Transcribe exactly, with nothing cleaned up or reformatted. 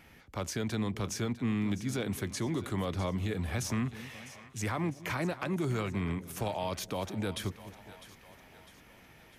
Patientinnen und Patienten mit dieser Infektion gekümmert haben hier in Hessen. Sie haben keine Angehörigen vor Ort dort in der Türkei.